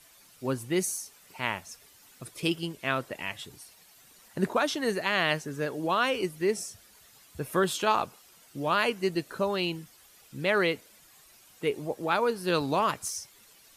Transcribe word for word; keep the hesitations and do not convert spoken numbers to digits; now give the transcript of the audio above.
was this task of taking out the ashes. And the question is asked is that why is this the first job? Why did the Kohen merit, they, why was there lots